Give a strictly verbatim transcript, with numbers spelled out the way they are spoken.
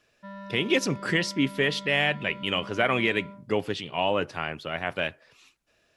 Can you get some crispy fish, Dad? Like, you know, because I don't get to go fishing all the time, so I have to